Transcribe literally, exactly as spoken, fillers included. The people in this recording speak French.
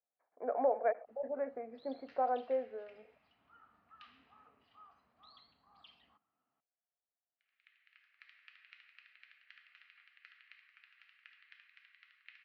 Non, bon, bref, désolé, c'est juste une petite parenthèse. Euh...